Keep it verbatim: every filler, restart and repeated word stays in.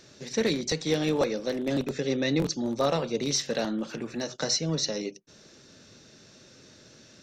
افترى يتاكيا غيوايض المي يدوفي غيماني وتمنظرة غير يسفران مخلوفنات قاسي وسعيد.